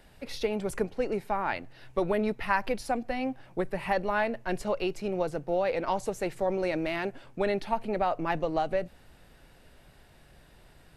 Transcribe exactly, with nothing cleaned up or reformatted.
Exchange was completely fine, but when you package something with the headline "Until eighteen was a boy" and also say formerly a man, when in talking about my beloved,